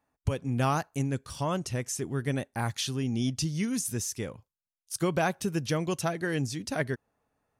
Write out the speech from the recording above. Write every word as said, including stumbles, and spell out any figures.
but not in the context that we're going to actually need to use the skill. Let's go back to the jungle tiger and zoo tiger.